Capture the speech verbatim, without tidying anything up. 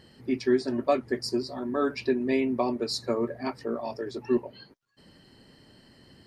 Features and bug fixes are merged in main Bombus code after author's approval.